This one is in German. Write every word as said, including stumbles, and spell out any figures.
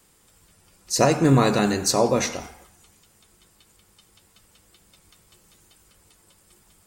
Zeig mir mal deinen Zauberstab.